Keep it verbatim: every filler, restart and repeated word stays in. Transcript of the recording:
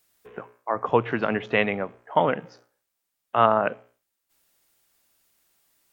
our culture's understanding of tolerance. Uh,